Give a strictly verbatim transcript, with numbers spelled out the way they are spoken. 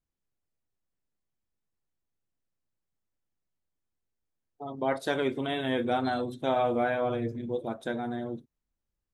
हाँ, बादशाह का भी सुना है ना, एक गाना है उसका गाया वाला है, इसमें बहुत अच्छा गाना है।